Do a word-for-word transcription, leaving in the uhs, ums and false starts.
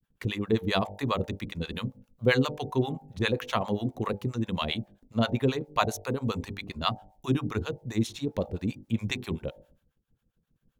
മേഖലയുടെ വ്യാപ്തി വർദ്ധിപ്പിക്കുന്നതിനും വെള്ളപ്പൊക്കവും ജലക്ഷാമവും കുറയ്ക്കുന്നതിനുമായി നദികളെ പരസ്പരം ബന്ധിപ്പിക്കുന്ന ഒരു ബൃഹദ് ദേശീയ പദ്ധതി ഇന്ത്യയ്ക്കുണ്ട്.